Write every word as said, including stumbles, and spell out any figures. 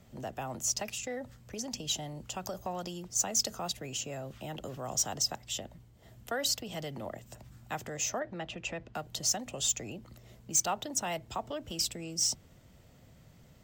that balance texture, presentation, chocolate quality, size-to-cost ratio, and overall satisfaction. First, we headed north. After a short metro trip up to Central Street, we stopped inside Poplar Pastries